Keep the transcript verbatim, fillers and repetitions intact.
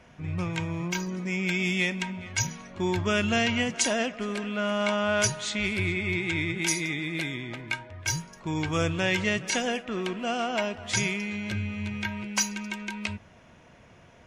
നീയൻ കുവലയ ചടുലാക്ഷി കുവലയ ചടുലാക്ഷി